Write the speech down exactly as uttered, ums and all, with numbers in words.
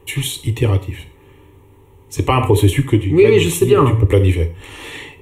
processus itératif. C'est pas un processus que tu, oui, oui, je sais bien. tu peux planifier.